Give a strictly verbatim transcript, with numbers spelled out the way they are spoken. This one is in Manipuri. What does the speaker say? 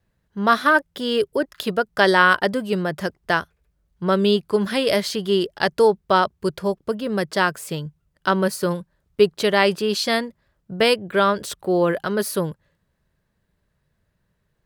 ꯃꯍꯥꯛꯀꯤ ꯎꯠꯈꯤꯕ ꯀꯂꯥ ꯑꯗꯨꯒꯤ ꯃꯊꯛꯇ, ꯃꯃꯤ ꯀꯨꯝꯍꯩ ꯑꯁꯤꯒꯤ ꯑꯇꯣꯞꯄ ꯄꯨꯊꯣꯛꯄꯒꯤ ꯃꯆꯥꯛꯁꯤꯡ ꯑꯃꯁꯨꯡ ꯄꯤꯛꯆꯔꯥꯏꯖꯦꯁꯟ, ꯕꯦꯛꯒ꯭ꯔꯥꯎꯟꯗ ꯁ꯭ꯀꯣꯔ ꯑꯃꯁꯨꯡ